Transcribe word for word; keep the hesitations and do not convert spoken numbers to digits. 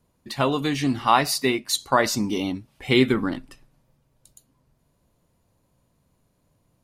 The television high-stakes pricing game Pay the Rent.